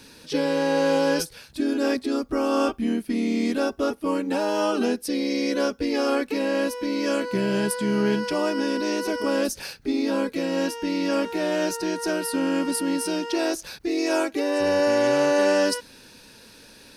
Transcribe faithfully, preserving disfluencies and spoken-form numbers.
Just tonight you'll prop your feet up, but for now let's eat up. Be our guest, be our guest, your enjoyment is our quest. Be our guest, be our guest, it's our service we suggest. Be our guest.